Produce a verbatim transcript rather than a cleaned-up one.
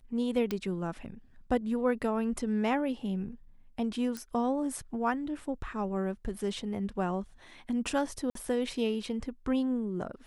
neither did you love him. But you were going to marry him and use all his wonderful power of position and wealth and trust to association to bring love.